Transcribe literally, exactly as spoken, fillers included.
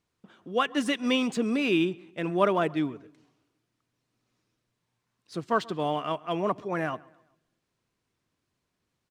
What does it mean to me, and what do I do with it? So first of all, I, I want to point out